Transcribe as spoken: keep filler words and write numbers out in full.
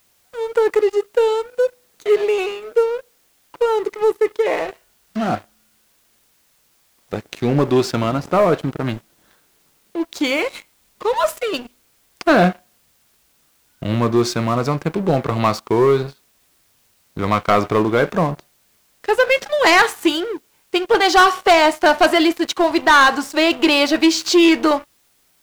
Não tô acreditando. Que lindo. Quando que você quer? Ah, daqui uma, duas semanas tá ótimo pra mim. O quê? Como assim? É. Uma, duas semanas é um tempo bom pra arrumar as coisas, ver uma casa pra alugar e pronto. Casamento não é assim. Tem que planejar a festa, fazer a lista de convidados, ver a igreja, vestido.